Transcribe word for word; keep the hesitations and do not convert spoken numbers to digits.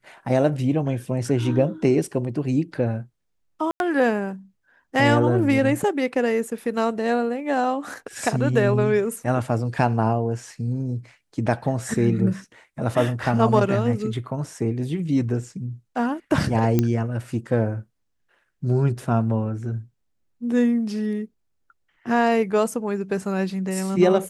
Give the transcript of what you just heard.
Aí ela vira uma influencer gigantesca, muito rica. Olha, Aí é, eu ela não vi, nem vira. sabia que era esse o final dela, legal. Cara dela Sim, mesmo. ela faz um canal assim que dá conselhos. Ela faz um canal na internet Amoroso. de conselhos de vida, assim. Ah, tá, E aí ela fica muito famosa. entendi. Ai, gosto muito do personagem dela, Se ela,